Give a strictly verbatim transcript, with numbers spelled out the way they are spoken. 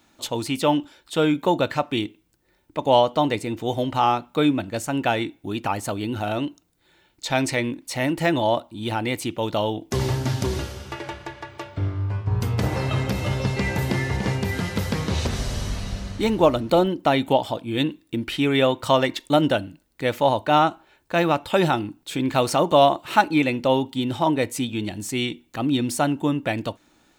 措施中最高嘅級別。不過當地政府恐怕居民嘅生計會大受影響。詳情請聽我以下呢一次報道。英國倫敦帝國學院 Imperial College London 嘅科學家計劃推行全球首個刻意令到健康嘅志願人士感染新冠病毒。